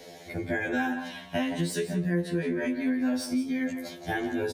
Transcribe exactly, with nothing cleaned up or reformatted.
Compare that, and just to compare to a regular dusty here, and the